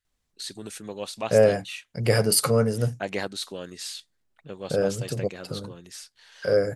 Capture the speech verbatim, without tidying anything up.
O segundo filme eu gosto É, bastante. a Guerra dos Clones, né? A Guerra dos Clones. Eu gosto É, bastante muito da bom Guerra dos também. Clones.